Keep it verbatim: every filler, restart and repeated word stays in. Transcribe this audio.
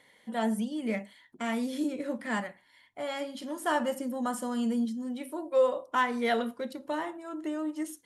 Brasília, aí o cara, é, a gente não sabe dessa informação ainda, a gente não divulgou. Aí ela ficou tipo, ai meu Deus,